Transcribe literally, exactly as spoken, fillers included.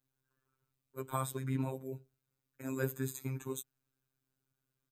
will possibly be mobile and lift this team to a